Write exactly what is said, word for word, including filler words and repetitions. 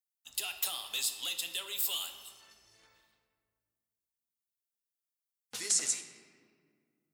.com is legendary fun. This is